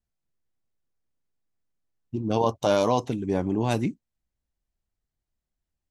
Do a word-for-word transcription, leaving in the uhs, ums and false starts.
اللي هو الطيارات اللي بيعملوها دي.